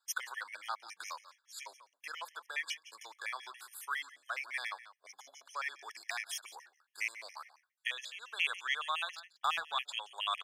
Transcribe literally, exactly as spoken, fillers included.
Instagram and Apple Go. So get off the bench and go download it free right now on Google Play or the App Store. Game on. As you may have realized, I watch a lot of